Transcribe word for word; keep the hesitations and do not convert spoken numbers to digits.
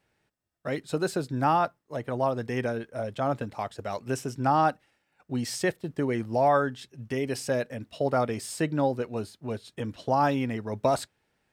right? So this is not like a lot of the data uh, Jonathan talks about. This is not, we sifted through a large data set and pulled out a signal that was, was implying a robust